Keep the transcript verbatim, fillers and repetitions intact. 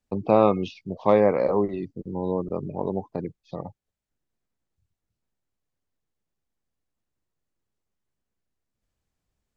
انت مش مخير قوي في الموضوع ده، الموضوع ده مختلف بصراحة.